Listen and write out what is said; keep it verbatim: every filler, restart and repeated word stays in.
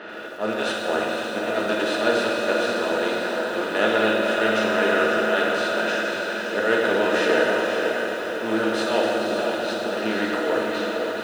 On this point, we have the decisive testimony of an eminent French writer of the ninth century, Eric of Auxerre, who himself